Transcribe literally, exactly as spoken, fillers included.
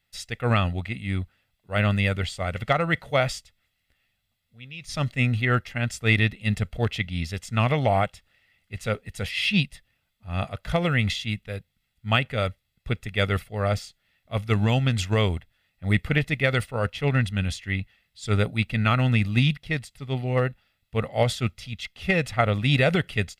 Stick around. We'll get you right on the other side. I've got a request. We need something here translated into Portuguese. It's not a lot. It's a it's a sheet, uh, a coloring sheet that Micah put together for us of the Romans Road. And we put it together for our children's ministry so that we can not only lead kids to the Lord, but also teach kids how to lead other kids